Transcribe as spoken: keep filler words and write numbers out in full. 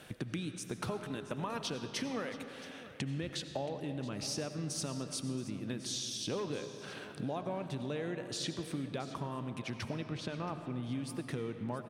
like the beets, the coconut, the matcha, the turmeric, to mix all into my Seven Summit smoothie, and it's so good. Log on to laird superfood dot com and get your twenty percent off when you use the code Mark